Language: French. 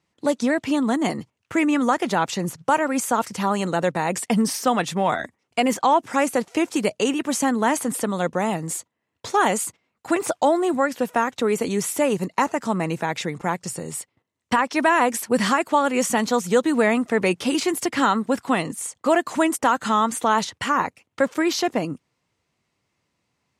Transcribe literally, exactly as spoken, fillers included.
Like European linen, premium luggage options, buttery soft Italian leather bags, and so much more. And is all priced at fifty to eighty percent less than similar brands. Plus, Quince only works with factories that use safe and ethical manufacturing practices. Pack your bags with high-quality essentials you'll be wearing for vacations to come with Quince. Go to quince.com slash pack for free shipping.